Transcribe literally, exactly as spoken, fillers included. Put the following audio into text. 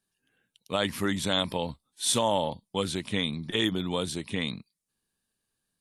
Like, for example, Saul was a king, David was a king.